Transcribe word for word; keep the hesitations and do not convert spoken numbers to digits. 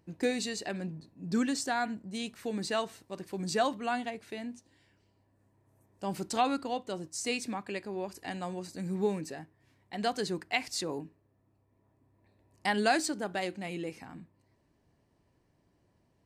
mijn keuzes en mijn doelen staan die ik voor mezelf, wat ik voor mezelf belangrijk vind, dan vertrouw ik erop dat het steeds makkelijker wordt en dan wordt het een gewoonte. En dat is ook echt zo. En luister daarbij ook naar je lichaam.